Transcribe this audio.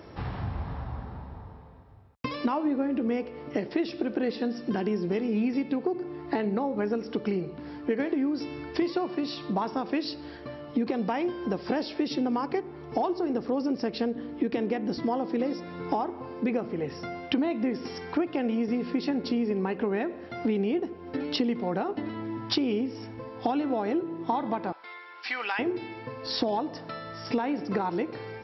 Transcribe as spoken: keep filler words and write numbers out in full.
Now we are going to make a fish preparations that is very easy to cook and no vessels to clean. We are going to use fish or fish, basa fish. You can buy the fresh fish in the market. Also in the frozen section you can get the smaller fillets or bigger fillets. To make this quick and easy fish and cheese in microwave, we need chili powder, cheese, olive oil or butter, few lime, salt, sliced garlic,